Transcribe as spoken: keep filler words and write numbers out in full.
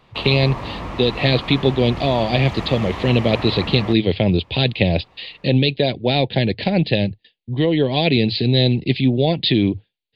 can that has people going, oh, I have to tell my friend about this. I can't believe I found this podcast, and make that wow kind of content, grow your audience. And then if you want to